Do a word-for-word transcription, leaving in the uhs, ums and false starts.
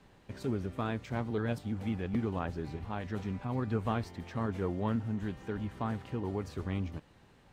EXO is a five-traveler S U V that utilizes a hydrogen-powered device to charge a one hundred thirty-five kilowatt arrangement.